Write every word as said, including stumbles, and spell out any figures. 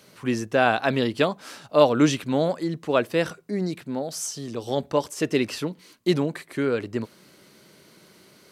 tous les États américains. Or, logiquement, il pourra le faire uniquement s'il remporte cette élection et donc que les démocrates